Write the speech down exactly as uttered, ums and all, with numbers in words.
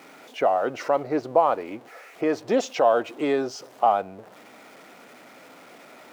discharge from his body, his discharge is